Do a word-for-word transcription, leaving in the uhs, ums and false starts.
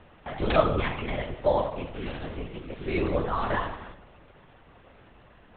trong nhà cái này có cái phiêu của nó đó